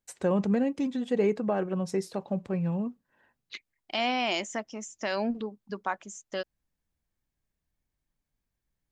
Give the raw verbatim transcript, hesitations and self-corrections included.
Estão, eu também não entendi direito, Bárbara, não sei se tu acompanhou. É, essa questão do, do Paquistão